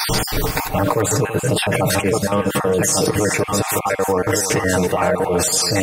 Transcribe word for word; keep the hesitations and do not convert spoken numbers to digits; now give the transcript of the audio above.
And of course, the Tchaikovsky is known for its virtuoso fireworks and fireworks.